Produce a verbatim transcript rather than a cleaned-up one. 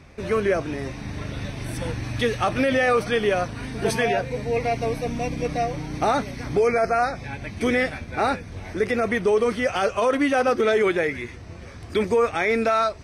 क्यों लिया आपने? कि आपने लिया है उसने लिया? उसने लिया। आपको बोल रहा था उसे मत बताओ। हाँ बोल रहा था तूने। हाँ लेकिन अभी दो दो की और भी ज्यादा धुलाई हो जाएगी। तुमको आइंदा